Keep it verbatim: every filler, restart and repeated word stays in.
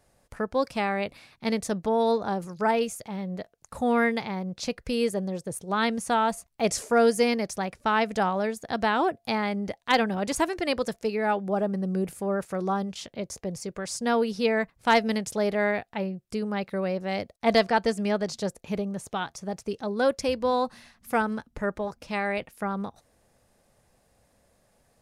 purple carrot, and it's a bowl of rice and corn and chickpeas, and there's this lime sauce. It's frozen. It's like five dollars about. And I don't know. I just haven't been able to figure out what I'm in the mood for for lunch. It's been super snowy here. Five minutes later, I do microwave it. And I've got this meal that's just hitting the spot. So that's the elote bowl from Purple Carrot from